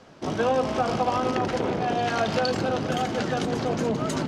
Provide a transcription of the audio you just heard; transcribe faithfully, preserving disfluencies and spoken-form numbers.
Bylo tam zachováno na povinné železné rozdělání, které jsou